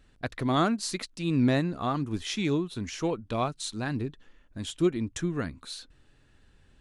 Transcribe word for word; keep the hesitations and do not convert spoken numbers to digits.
At command, sixteen men armed with shields and short darts landed and stood in two ranks.